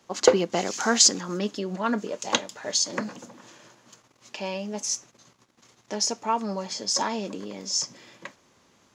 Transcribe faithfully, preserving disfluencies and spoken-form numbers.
to be a better person. They'll make you want to be a better person. Okay, that's that's the problem with society, is